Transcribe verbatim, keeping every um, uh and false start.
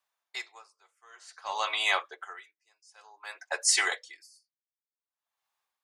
It was the first colony of the Corinthian settlement at Syracuse.